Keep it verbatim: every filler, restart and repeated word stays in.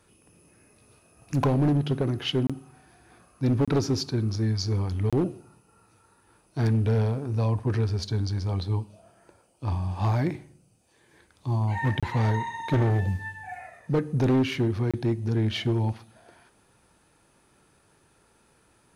common emitter connection, the input resistance is uh, low and uh, the output resistance is also uh, high, uh, forty-five kilo ohm. But the ratio, if I take the ratio of